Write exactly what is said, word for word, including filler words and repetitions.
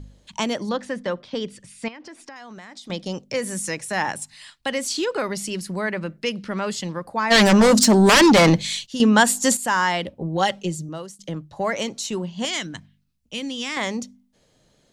And it looks as though Kate's Santa-style matchmaking is a success. But as Hugo receives word of a big promotion requiring a move to London, he must decide what is most important to him. In the end,